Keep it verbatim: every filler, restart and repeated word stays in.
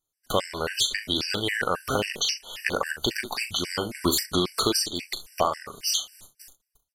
commerce be linear or branch and are typically joined with glycosidic bonds.